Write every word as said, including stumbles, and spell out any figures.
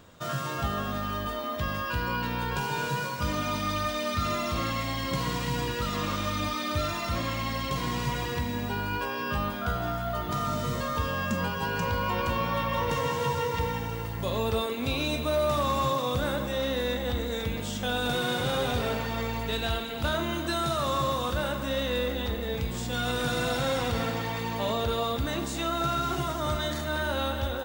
باران میبارد امشب، دلم غم دارد امشب، آرام جان